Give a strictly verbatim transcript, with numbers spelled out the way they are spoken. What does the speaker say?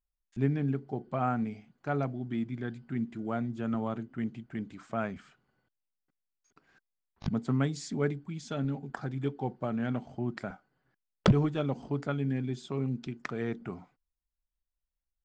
le neng le kopane ka la bobedi la di twenty-one January twenty twenty-five. Motsamaisi wa dipuisano o qhadile kopano ya lekgotla le hoja lekgotla le ne le so nke qeto.